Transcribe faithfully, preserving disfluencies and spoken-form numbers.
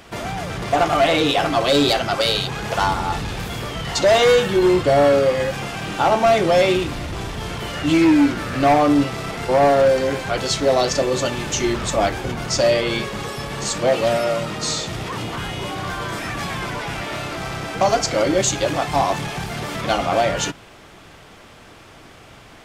Out of my way, out of my way, out of my way. Today you go out of my way, you non-bro. I just realized I was on YouTube, so I couldn't say swear words. Oh, let's go. Yoshi, get in my path. Get out of my way, I should.